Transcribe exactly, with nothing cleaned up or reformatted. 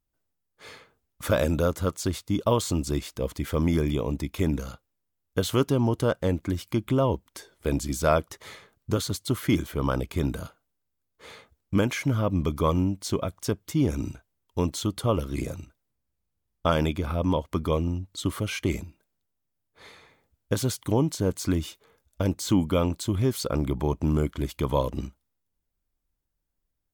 Verändert hat sich die Außensicht auf die Familie und die Kinder. Es wird der Mutter endlich geglaubt, wenn sie sagt, das ist zu viel für meine Kinder. Menschen haben begonnen zu akzeptieren und zu tolerieren. Einige haben auch begonnen zu verstehen. Es ist grundsätzlich ein Zugang zu Hilfsangeboten möglich geworden.